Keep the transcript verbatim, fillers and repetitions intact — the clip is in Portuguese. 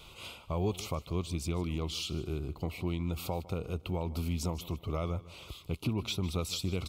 Há outros fatores, diz ele, e eles uh, confluem na falta atual de visão estruturada. Aquilo a que estamos a assistir é